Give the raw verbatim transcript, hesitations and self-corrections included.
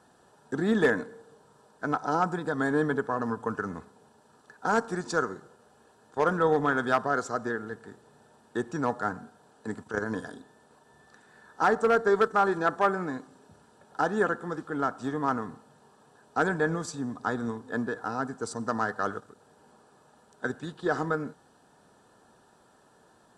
Relearn എന്ന ആധുനിക management പാഠം ഉൾക്കൊണ്ടിരുന്നു. ആ തിരിച്ചറിവ് പുറം ലോകവുമായുള്ള വ്യാപാര സാധ്യതകളിലേക്ക് എത്തി നോക്കാൻ എനിക്ക് പ്രേരണയായി. ആയിരത്തി തൊള്ളായിരത്തി എഴുപത്തിനാലിൽ നേപ്പാളിൽ നിന്ന് അരി ഇറക്കുമതിക്കുള്ള തീരുമാനവും അതിന് എൻ ഒ സിയും ആയിരുന്നു എൻ്റെ ആദ്യത്തെ സ്വന്തമായ കാൽവെപ്പ്. അത് പി കെ അഹമ്മദ്